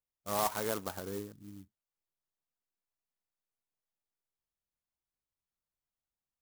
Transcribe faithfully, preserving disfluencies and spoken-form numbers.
اه، حاجة البحرية. مم.